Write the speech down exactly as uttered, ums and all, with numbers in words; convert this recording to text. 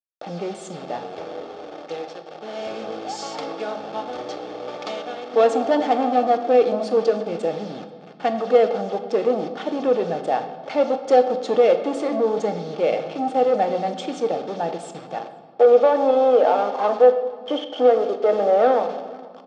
담겨 있습니다. 워싱턴 한인연합회 임소정 회장은 한국의 광복절은 팔일오를 맞아 탈북자 구출의 뜻을 모으자는 게 행사를 마련한 취지라고 말했습니다. 이번이 광복 칠십 주년이기 때문에요.